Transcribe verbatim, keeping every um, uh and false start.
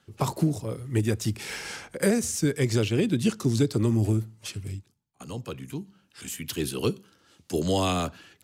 parcours euh, médiatique. Est-ce exagéré de dire que vous êtes un homme heureux, Michel Veil ? Ah non, pas du tout. Je suis très heureux. Pour moi,